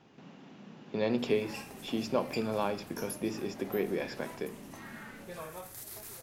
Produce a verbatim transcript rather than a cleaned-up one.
In any case, she is not penalised because this is the grade we expected.